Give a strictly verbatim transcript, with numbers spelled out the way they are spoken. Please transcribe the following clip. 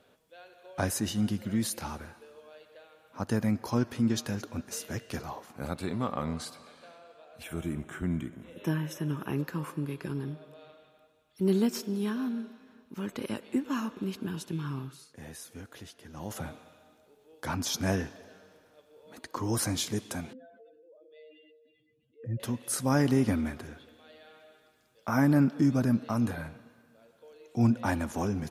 Als ich ihn gegrüßt habe, hat er den Kolb hingestellt und ist weggelaufen. Er hatte immer Angst, ich würde ihm kündigen. Da ist er noch einkaufen gegangen. In den letzten Jahren wollte er überhaupt nicht mehr aus dem Haus. Er ist wirklich gelaufen. Ganz schnell. Mit großen Schritten. Er trug zwei Regenmäntel. Einen über dem anderen. Und eine Wollmütze.